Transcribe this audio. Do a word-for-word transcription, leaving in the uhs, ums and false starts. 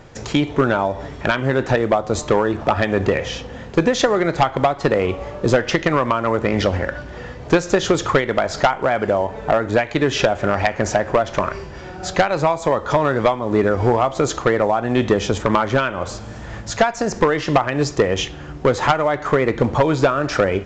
Keith Brunel, and I'm here to tell you about the story behind the dish. The dish that we're going to talk about today is our chicken romano with angel hair. This dish was created by Scott Rabideau, our executive chef in our Hackensack restaurant. Scott is also our culinary development leader who helps us create a lot of new dishes for Maggiano's. Scott's inspiration behind this dish was, how do I create a composed entree